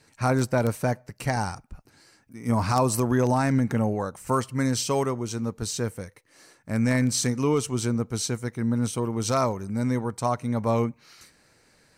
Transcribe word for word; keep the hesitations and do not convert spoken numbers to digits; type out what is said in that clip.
How does that affect the cap? You know, how's the realignment going to work? First, Minnesota was in the Pacific, and then Saint Louis was in the Pacific, and Minnesota was out. And then they were talking about